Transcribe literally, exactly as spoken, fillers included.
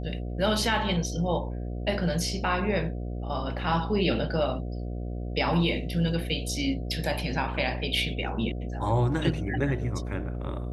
对，然后夏天的时候，哎，可能七八月，呃，它会有那个表演，就那个飞机就在天上飞来飞去表演，这样。哦，那还挺那还挺好看的啊。